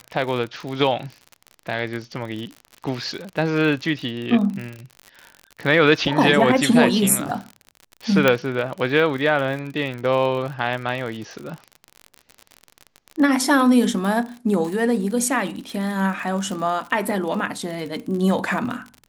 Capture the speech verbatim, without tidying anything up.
太过的出众，大概就是这么个一故事。但是具体 嗯, 嗯，可能有的情节我记不太清了。是的是的，我觉得伍迪·艾伦电影都还蛮有意思的。那像那个什么纽约的一个下雨天啊，还有什么爱在罗马之类的，你有看吗？